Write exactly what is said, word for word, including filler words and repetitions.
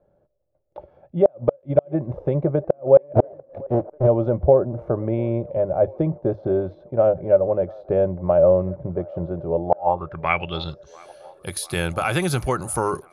Yeah, but you know, I didn't think of it that way. I, it, you know, it was important for me, and I think this is, you know, I, you know, I don't want to extend my own convictions into a law that the Bible doesn't extend, but I think it's important for